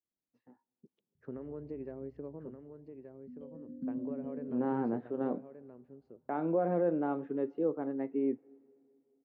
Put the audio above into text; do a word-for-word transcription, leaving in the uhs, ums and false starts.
আচ্ছা, সুনামগঞ্জে কি যাওয়া হয়েছে কখনো? সুনামগঞ্জে কি যাওয়া হয়েছে কখনো? টাঙ্গুয়ার হাওরের নাম না শুনছো? না, শোনা। টাঙ্গুয়ার হাওরের নাম, টাঙ্গুয়ার হাওরের নাম শুনেছি, ওখানে নাকি